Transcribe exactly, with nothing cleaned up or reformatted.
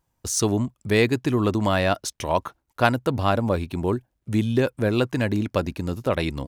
ഹ്രസ്വവും വേഗത്തിലുള്ളതുമായ stroke കനത്ത ഭാരം വഹിക്കുമ്പോൾ വില്ല് വെള്ളത്തിനടിയിൽ പതിക്കുന്നത് തടയുന്നു.